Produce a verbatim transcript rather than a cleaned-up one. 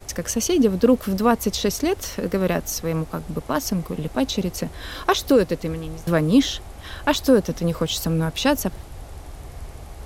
Как соседи вдруг в двадцать шесть лет говорят своему как бы пасынку или падчерице: а что это ты мне не звонишь? А что это ты не хочешь со мной общаться?